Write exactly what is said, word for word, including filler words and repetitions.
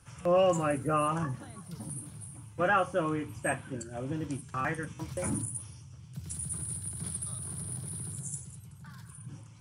Oh my god. What else are we expecting? Are we going to be tied or something?